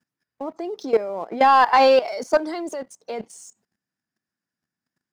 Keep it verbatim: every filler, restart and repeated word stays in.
Well, thank you. Yeah, I sometimes it's it's